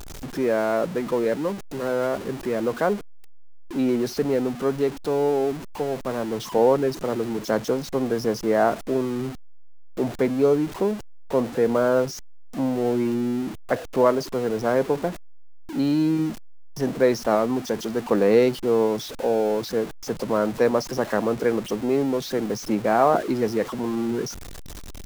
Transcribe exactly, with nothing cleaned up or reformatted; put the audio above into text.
entidad del gobierno, una entidad local, y ellos tenían un proyecto como para los jóvenes, para los muchachos, donde se hacía un, un periódico con temas muy actuales pues en esa época, y se entrevistaban muchachos de colegios o se, se tomaban temas que sacábamos entre nosotros mismos, se investigaba y se hacía como un,